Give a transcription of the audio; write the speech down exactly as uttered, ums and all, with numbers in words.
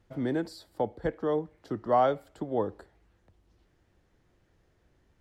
minutes for Pedro to drive to work.